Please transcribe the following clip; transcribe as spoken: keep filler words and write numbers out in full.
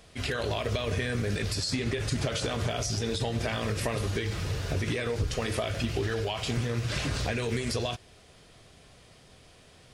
We care a lot about him, and, and to see him get two touchdown passes in his hometown in front of a big, I think he had over twenty-five people here watching him. I know it means a lot.